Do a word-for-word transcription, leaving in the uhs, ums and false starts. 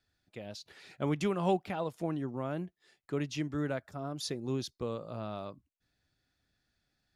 podcast. And we're doing a whole California run. Go to jim brewer dot com, Saint Louis uh,